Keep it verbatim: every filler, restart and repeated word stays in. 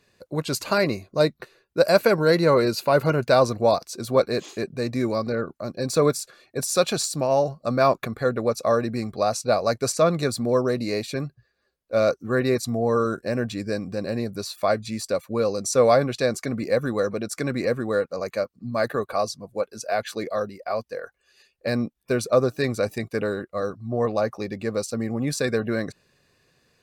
which is tiny. Like the F M radio is five hundred thousand watts is what it, it they do on their, and so it's it's such a small amount compared to what's already being blasted out. Like the sun gives more radiation, uh, radiates more energy than than any of this five G stuff will. And so I understand it's going to be everywhere, but it's going to be everywhere at like a microcosm of what is actually already out there. And there's other things I think that are are more likely to give us. I mean, when you say they're doing